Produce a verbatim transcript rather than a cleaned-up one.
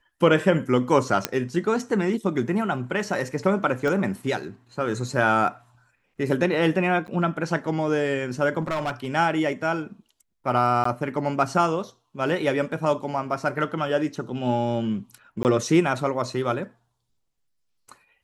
Por ejemplo, cosas. El chico este me dijo que él tenía una empresa. Es que esto me pareció demencial, ¿sabes? O sea, dice, él, ten- él tenía una empresa como de. Se había comprado maquinaria y tal para hacer como envasados, ¿vale? Y había empezado como a envasar, creo que me había dicho como golosinas o algo así, ¿vale?